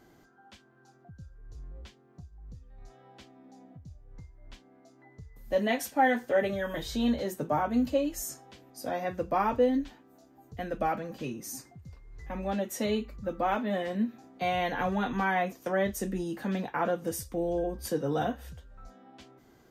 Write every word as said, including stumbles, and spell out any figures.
The next part of threading your machine is the bobbin case. So I have the bobbin and the bobbin case. I'm going to take the bobbin and I want my thread to be coming out of the spool to the left.